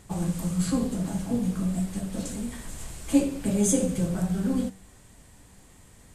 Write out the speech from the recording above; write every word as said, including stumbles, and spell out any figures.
Ho conosciuto da alcuni commentatori che, per esempio, quando lui